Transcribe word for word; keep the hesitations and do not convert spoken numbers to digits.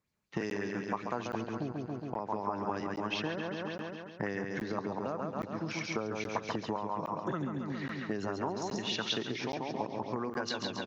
C'est le partage de coûts pour avoir un loyer moins cher et plus abordable. Du coup, je, je suis parti voir les annonces et chercher des chambres en colocation.